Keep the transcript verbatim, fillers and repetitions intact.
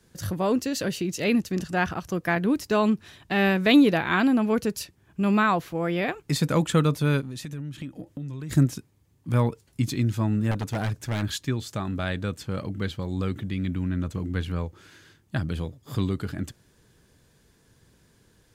Het gewoontes, als je iets eenentwintig dagen achter elkaar doet, dan uh, wen je daaraan en dan wordt het normaal voor je. Is het ook zo dat we, zit er misschien onderliggend wel iets in van, ja, dat we eigenlijk te weinig stilstaan bij dat we ook best wel leuke dingen doen en dat we ook best wel, ja, best wel gelukkig en